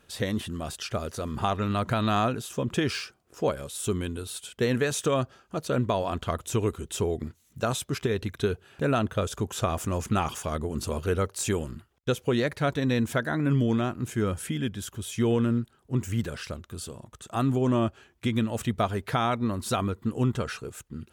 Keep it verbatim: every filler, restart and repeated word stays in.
Das Hähnchenmaststals am Hadelner Kanal ist vom Tisch, vorerst zumindest. Der Investor hat seinen Bauantrag zurückgezogen. Das bestätigte der Landkreis Cuxhaven auf Nachfrage unserer Redaktion. Das Projekt hat in den vergangenen Monaten für viele Diskussionen und Widerstand gesorgt. Anwohner gingen auf die Barrikaden und sammelten Unterschriften.